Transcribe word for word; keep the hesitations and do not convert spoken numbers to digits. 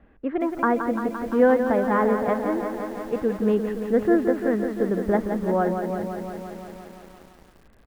Even if I could be cleared by valid evidence, it would make little difference to the blessed world.